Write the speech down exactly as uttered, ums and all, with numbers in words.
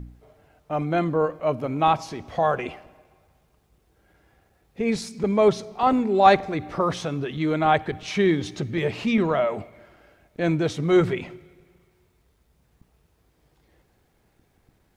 a member of the Nazi Party. He's the most unlikely person that you and I could choose to be a hero in this movie.